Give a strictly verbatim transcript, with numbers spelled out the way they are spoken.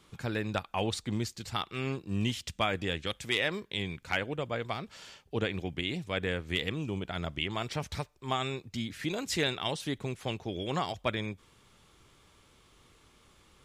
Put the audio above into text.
Kalender ausgemistet hatten, nicht bei der J W M in Kairo dabei waren oder in Roubaix. Bei der W M nur mit einer B-Mannschaft hat man die finanziellen Auswirkungen von Corona auch bei den